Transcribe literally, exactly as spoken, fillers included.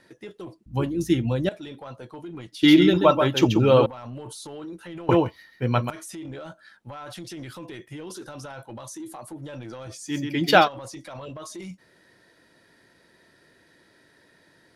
tiếp tục với những gì mới nhất liên quan tới covid mười chín, liên quan tới chủng ngừa và một số những thay đổi về mặt vaccine nữa. Và chương trình thì không thể thiếu sự tham gia của bác sĩ Phạm Phúc Nhân được rồi. Xin, xin kính chào và xin cảm ơn bác sĩ.